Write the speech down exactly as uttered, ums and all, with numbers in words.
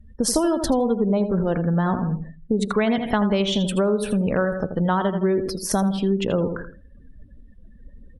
The soil told of the neighborhood of the mountain, whose granite foundations rose from the earth like the knotted roots of some huge oak.